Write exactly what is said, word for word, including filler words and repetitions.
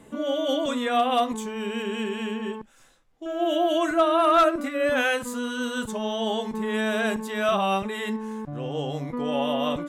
胡杨去，忽然天使从天降临，荣光